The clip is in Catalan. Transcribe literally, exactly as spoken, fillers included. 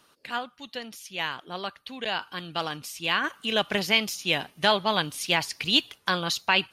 Cal potenciar la lectura en valencià i la presència del valencià escrit en l'espai